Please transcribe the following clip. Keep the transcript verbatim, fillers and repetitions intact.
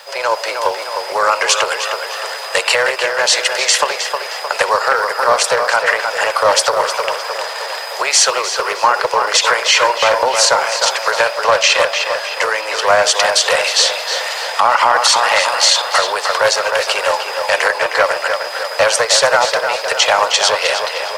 Filipino people were understood. They carried their message peacefully, and they were heard across their country and across the world. We salute the remarkable restraint shown by both sides to prevent bloodshed during these last tense days. Our hearts and hands are with President Aquino and her new government as they set out to meet the challenges ahead.